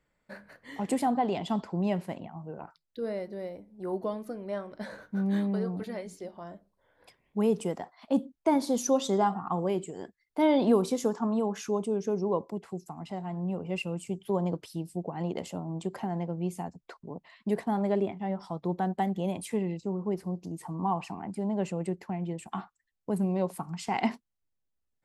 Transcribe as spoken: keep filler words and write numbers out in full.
哦，就像在脸上涂面粉一样，对吧？对对，油光锃亮的，我就不是很喜欢。我也觉得，哎，但是说实在话啊、哦，我也觉得，但是有些时候他们又说，就是说如果不涂防晒的话，你有些时候去做那个皮肤管理的时候，你就看到那个 Visa 的图，你就看到那个脸上有好多斑斑点点，确实就会从底层冒上来，就那个时候就突然觉得说啊，我怎么没有防晒？